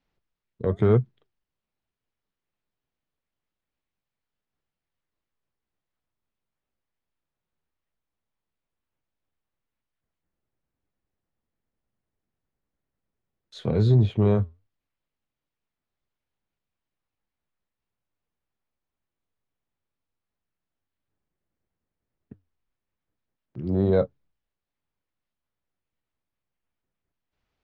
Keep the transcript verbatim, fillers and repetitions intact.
Okay. Das weiß ich nicht mehr. Nee, ja.